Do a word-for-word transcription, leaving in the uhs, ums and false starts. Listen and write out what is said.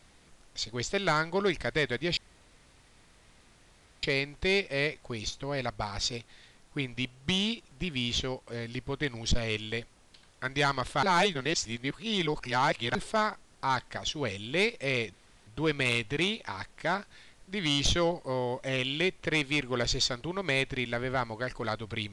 Se questo è l'angolo, il cateto adiacente è questo, è la base, quindi B diviso eh, l'ipotenusa L. Andiamo a fare alfa H su L è due metri H diviso oh, L tre virgola sessantuno metri, l'avevamo calcolato prima.